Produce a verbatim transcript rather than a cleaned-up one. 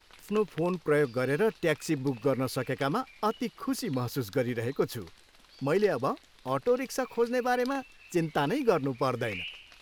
आफ्नो फोन प्रयोग गरेर ट्याक्सी बुक गर्न सकेकामा अति खुसी महसुस गरिरहेको छु। मैले अब अटो रिक्सा खोज्ने बारेमा चिन्ता नै गर्नु पर्दैन।